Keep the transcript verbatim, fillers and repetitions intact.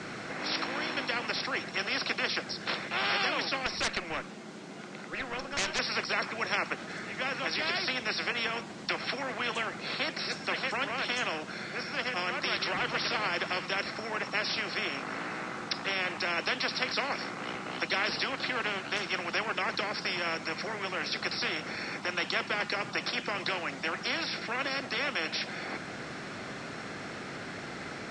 screaming down the street in these conditions. Oh. And then we saw a second one. Were you rolling on And that? This is exactly what happened. You guys okay? As you can see in this video, the four-wheeler hits the front run. panel on the right driver's side of that Ford S U V, and uh, then just takes off. The guys do appear to, they, you know, they were knocked off the uh, the four-wheeler, as you can see. Then they get back up. They keep on going. There is front-end damage.